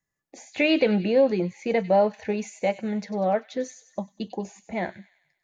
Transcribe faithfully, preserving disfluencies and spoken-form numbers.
The street and building sit above three segmental arches of equal span.